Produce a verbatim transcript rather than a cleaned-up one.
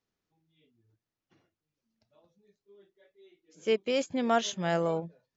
все песни маршмеллоу.